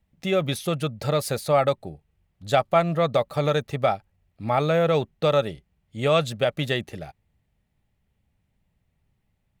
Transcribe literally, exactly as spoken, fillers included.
ଦ୍ୱିତୀୟ ବିଶ୍ୱଯୁଦ୍ଧର ଶେଷ ଆଡ଼କୁ ଜାପାନର ଦଖଲରେ ଥିବା ମାଲୟର ଉତ୍ତରରେ ୟଜ୍ ବ୍ୟାପିଯାଇଥିଲା ।